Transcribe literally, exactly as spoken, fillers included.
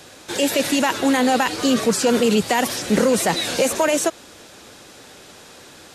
efectiva una nueva incursión militar rusa. Es por eso